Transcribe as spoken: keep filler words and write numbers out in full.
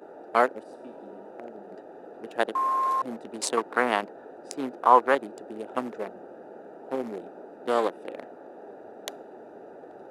art of speaking in Parliament, which had him to be so grand, seemed already to be a humdrum, homely, dull affair.